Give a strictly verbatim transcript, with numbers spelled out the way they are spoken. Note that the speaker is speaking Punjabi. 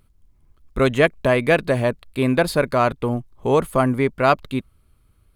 ਪ੍ਰੋਜੈਕਟ ਟਾਈਗਰ ਤਹਿਤ ਕੇਂਦਰ ਸਰਕਾਰ ਤੋਂ ਹੋਰ ਫੰਡ ਵੀ ਪ੍ਰਾਪਤ ਕੀਤੇ